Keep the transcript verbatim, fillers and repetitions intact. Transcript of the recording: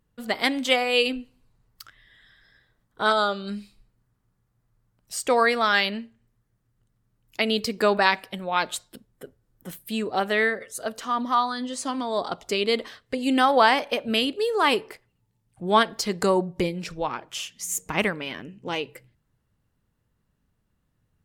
the M J um, storyline. I need to go back and watch the, the, the few others of Tom Holland just so I'm a little updated. But you know what? It made me like want to go binge watch Spider-Man. Like,